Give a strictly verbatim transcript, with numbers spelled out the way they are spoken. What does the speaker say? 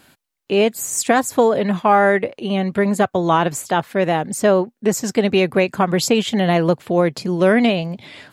it's stressful and hard and brings up a lot of stuff for them. So this is going to be a great conversation, and I look forward to learning